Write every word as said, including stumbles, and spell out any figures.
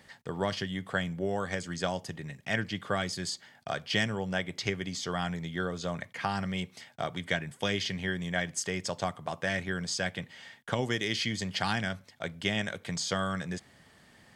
The Russia-Ukraine war has resulted in an energy crisis, uh, general negativity surrounding the Eurozone economy. Uh, we've got inflation here in the United States. I'll talk about that here in a second. COVID issues in China, again, a concern, and this